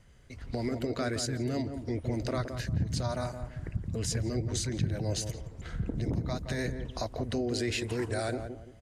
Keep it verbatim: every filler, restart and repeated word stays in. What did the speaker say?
În momentul în care semnăm un contract cu țara, îl semnăm cu sângele nostru. Din păcate, acum douăzeci și doi de ani,